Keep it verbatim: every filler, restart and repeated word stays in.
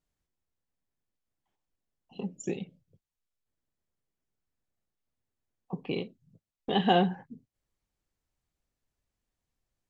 Sí, ok. Ajá.